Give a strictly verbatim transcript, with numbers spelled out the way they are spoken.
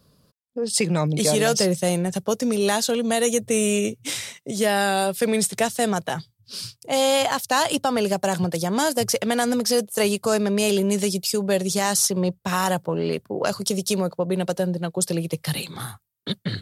Συγγνώμη. Η χειρότερη θα είναι. Θα πω ότι μιλάς όλη μέρα για, τη... για φεμινιστικά θέματα. Ε, αυτά, είπαμε λίγα πράγματα για μας. Εντάξει, εμένα, αν δεν με ξέρετε, τραγικό, είμαι μια Ελληνίδα YouTuber διάσημη πάρα πολύ, που έχω και δική μου εκπομπή, να πατάτε να την ακούσετε, λέγεται Κρίμα.